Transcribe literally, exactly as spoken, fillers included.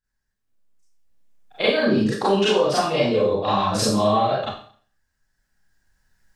哎，那你的工作上面有啊、什么